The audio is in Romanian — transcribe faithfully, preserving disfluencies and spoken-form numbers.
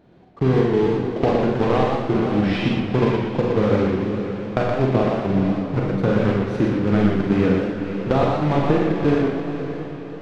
că cu adevărat și ai avut acum rețele sigur înainte de el. Dar în materie de